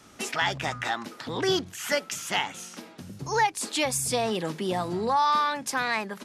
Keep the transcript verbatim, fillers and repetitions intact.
It's like a complete success. Let's just say it'll be a long time before